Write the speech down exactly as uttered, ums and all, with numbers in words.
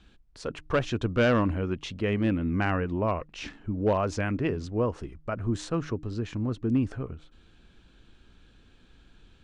such pressure to bear on her that she gave in and married Larch, who was and is wealthy, but whose social position was beneath hers.